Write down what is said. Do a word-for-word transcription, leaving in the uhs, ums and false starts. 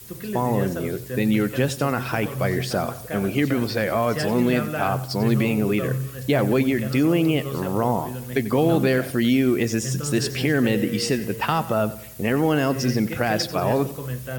following you, then you're just on a hike by yourself. And we hear people say, oh, it's lonely at the top, it's lonely being a leader. Yeah, well, you're doing it wrong. The goal there for you is it's this pyramid that you sit at the top of, and everyone else is impressed by all the